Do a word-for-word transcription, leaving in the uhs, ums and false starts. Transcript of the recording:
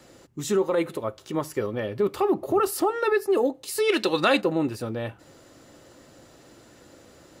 後ろから行くとか聞きますけどね。でも多分これそんな別に大きすぎるってことないと思うんですよね。